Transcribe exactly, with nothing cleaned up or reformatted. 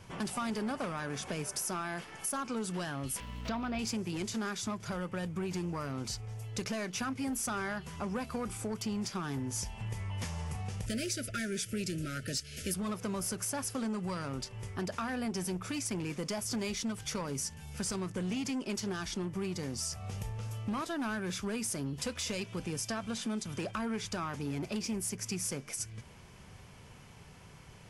and find another Irish-based sire, Sadler's Wells, dominating the international thoroughbred breeding world. Declared champion sire a record fourteen times. The native Irish breeding market is one of the most successful in the world, and Ireland is increasingly the destination of choice for some of the leading international breeders. Modern Irish racing took shape with the establishment of the Irish Derby in eighteen sixty-six.